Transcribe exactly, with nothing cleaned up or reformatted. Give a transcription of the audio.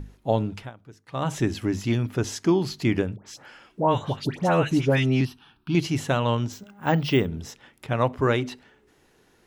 On-campus classes resume for school students, while hospitality venues, beauty salons and gyms can operate